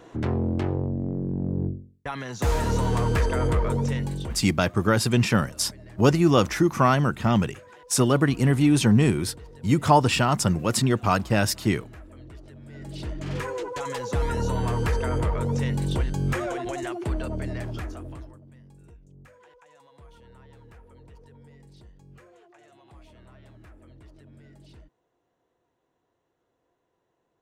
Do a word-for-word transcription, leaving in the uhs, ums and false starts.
To you by Progressive Insurance. Whether you love true crime or comedy, celebrity interviews or news, you call the shots on what's in your podcast queue.